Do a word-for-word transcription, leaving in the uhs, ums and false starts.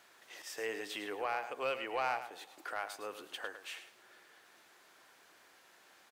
It says that you love your wife as Christ loves the church.